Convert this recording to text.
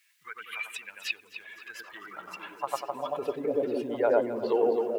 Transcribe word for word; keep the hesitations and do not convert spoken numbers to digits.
über die Faszination des Pilgerns. Was macht das Pilgerwesen hier so